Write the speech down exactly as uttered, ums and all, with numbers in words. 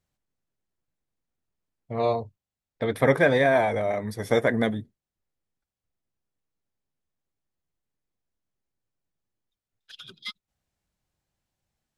اه. طب اتفرجت على ايه على مسلسلات اجنبي؟